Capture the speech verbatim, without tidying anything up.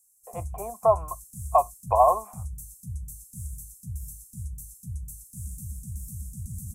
it came from above?